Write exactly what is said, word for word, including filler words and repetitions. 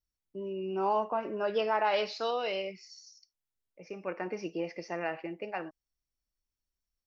No, co- no llegar a eso es, es importante si quieres que esa relación tenga algún...